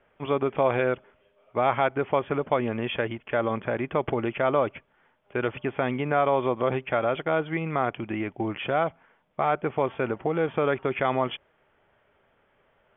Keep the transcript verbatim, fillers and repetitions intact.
امامزاده طاهر و حد فاصله پایانه شهید کلانتری تا پل کلاک. ترافیک سنگین در آزادراه کرج قزوین، محدوده گلشهر و حد فاصله پل اسارک تا کمال.